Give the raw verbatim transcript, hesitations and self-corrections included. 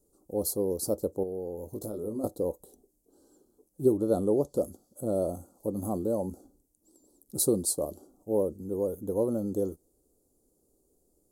Och så satt jag på hotellrummet och gjorde den låten. Eh, och den handlade om Sundsvall. Och det var, det var väl en del